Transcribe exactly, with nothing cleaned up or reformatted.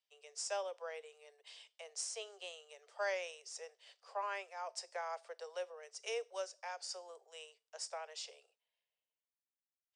and celebrating and, and singing and praise and crying out to God for deliverance. It was absolutely astonishing.